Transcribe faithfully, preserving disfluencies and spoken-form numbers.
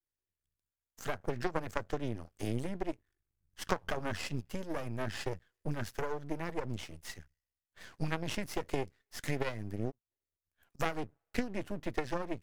Fra quel giovane fattorino e i libri scocca una scintilla e nasce una straordinaria amicizia. Un'amicizia che, scrive Andrew, vale più di tutti i tesori